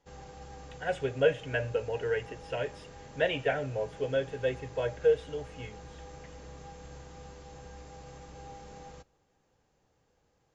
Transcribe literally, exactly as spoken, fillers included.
As with most member-moderated sites, many down mods were motivated by personal feuds.